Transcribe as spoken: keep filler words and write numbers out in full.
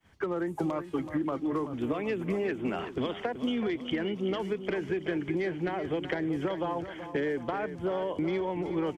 Na rynku ma swój klimat uroku. Dzwonię z Gniezna. W ostatni weekend nowy prezydent Gniezna zorganizował e, bardzo miłą uroczystość.